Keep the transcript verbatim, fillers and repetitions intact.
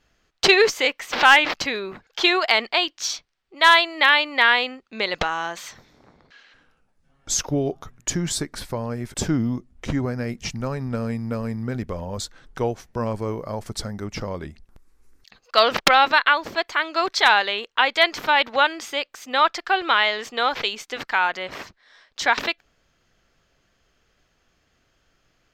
two six five two Q N H nine nine nine millibars. Squawk two six five two Q N H nine nine nine millibars, Golf Bravo Alpha Tango Charlie. Golf Bravo Alpha Tango Charlie identified one six nautical miles northeast of Cardiff. Traffic